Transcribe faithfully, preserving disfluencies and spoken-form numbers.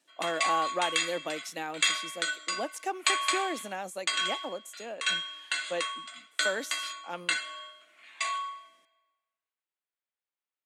are uh, riding their bikes now. And so she's like, let's come fix yours. And I was like, yeah, let's do it. And, but first, I'm